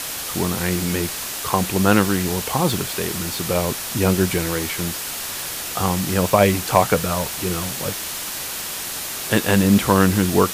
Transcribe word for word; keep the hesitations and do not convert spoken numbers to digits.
when I make complimentary or positive statements about younger generations. Um, you know, if I talk about, you know, like an, an intern who's worked